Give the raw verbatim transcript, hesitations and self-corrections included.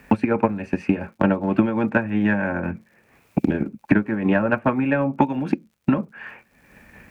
música por necesidad. Bueno, como tú me cuentas, ella eh, creo que venía de una familia un poco música, ¿no?